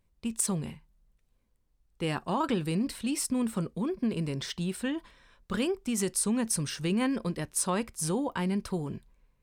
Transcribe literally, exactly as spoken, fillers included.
die Zunge. Der Orgelwind fließt nun von unten in den Stiefel, bringt diese Zunge zum Schwingen und erzeugt so einen Ton.